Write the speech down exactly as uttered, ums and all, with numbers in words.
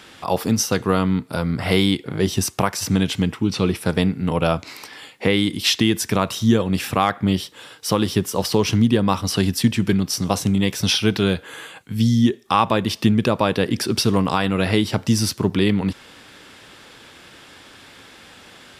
auf Instagram, ähm, hey, welches Praxismanagement-Tool soll ich verwenden oder hey, ich stehe jetzt gerade hier und ich frage mich, soll ich jetzt auf Social Media machen, soll ich jetzt YouTube benutzen, was sind die nächsten Schritte, wie arbeite ich den Mitarbeiter X Y ein oder hey, ich habe dieses Problem und ich